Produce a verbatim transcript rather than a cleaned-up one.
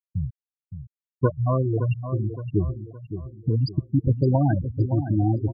For our Lord, for us to keep us alive, to keep us alive,